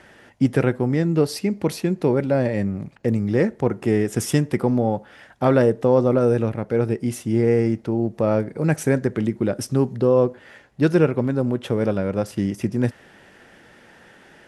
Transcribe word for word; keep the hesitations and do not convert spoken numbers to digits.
Y te recomiendo cien por ciento verla en, en inglés porque se siente como habla de todo, habla de los raperos de Eazy-A, Tupac, una excelente película, Snoop Dogg. Yo te la recomiendo mucho verla, la verdad, si, si tienes